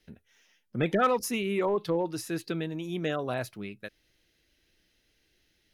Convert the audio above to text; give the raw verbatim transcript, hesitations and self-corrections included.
The McDonald's C E O told the system in an email last week that